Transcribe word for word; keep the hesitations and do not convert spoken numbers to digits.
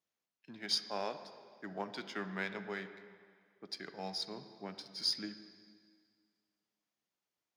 In his heart, he wanted to remain awake, but he also wanted to sleep.